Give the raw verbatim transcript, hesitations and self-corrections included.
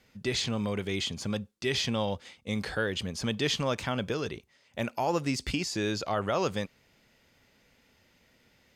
additional motivation, some additional encouragement, some additional accountability. And all of these pieces are relevant.